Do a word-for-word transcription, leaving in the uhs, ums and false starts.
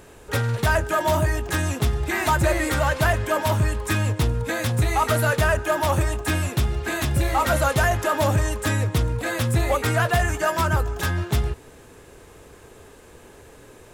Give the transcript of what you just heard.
Jaitwa mohiti, my baby you are jaitwa mohiti. Apesa jaitwa mohiti, apesa jaitwa mohiti. Waki ya deri jangana